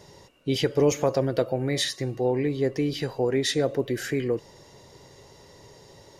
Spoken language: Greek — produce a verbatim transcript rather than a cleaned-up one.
Είχε πρόσφατα μετακομίσει στην πόλη γιατί είχε χωρίσει από τη φίλο του.